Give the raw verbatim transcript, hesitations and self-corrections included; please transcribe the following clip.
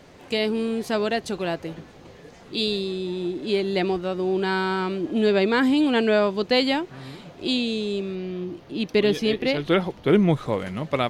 que es un sabor a chocolate. Y, y le hemos dado una nueva imagen, una nueva botella. Y, y pero Oye, siempre... Isabel, tú, eres, tú eres muy joven, ¿no? Para,